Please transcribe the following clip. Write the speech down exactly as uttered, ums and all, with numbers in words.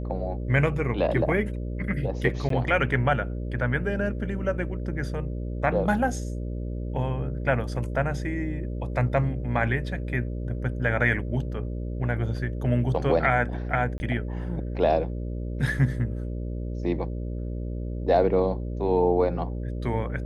Como Menos The Room, la, que la, puede, la que es como, excepción. claro, que es mala. Que también deben haber películas de culto que son tan Claro. malas, o claro, son tan así, o están tan mal hechas que después le agarráis el gusto. Una cosa así, como un Son gusto buenas. ad- adquirido. Claro. Sí, pues. Ya, pero estuvo bueno. Estuvo,